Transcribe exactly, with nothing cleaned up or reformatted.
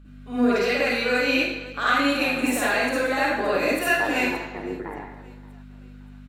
म्हजे डिलिव्हरीक आनीक एक दिसाळें जोडल्यार बरेंच जातलें.